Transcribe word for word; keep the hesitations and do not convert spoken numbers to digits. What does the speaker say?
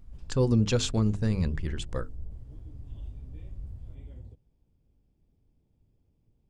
Tell them just one thing in Petersburg.